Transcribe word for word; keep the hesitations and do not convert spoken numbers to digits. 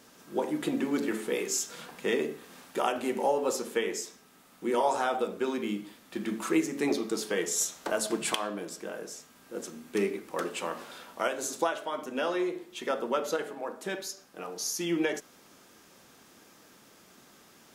what you can do with your face, okay? God gave all of us a face. We all have the ability to do crazy things with this face. That's what charm is, guys. That's a big part of charm. All right, this is Flash Fontanelli. Check out the website for more tips, and I will see you next time.